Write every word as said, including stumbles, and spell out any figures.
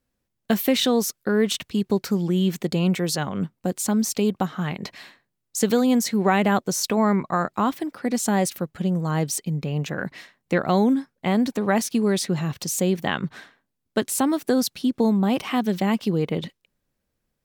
Officials urged people to leave the danger zone, but some stayed behind. Civilians who ride out the storm are often criticized for putting lives in danger, their own and the rescuers who have to save them. But some of those people might have evacuated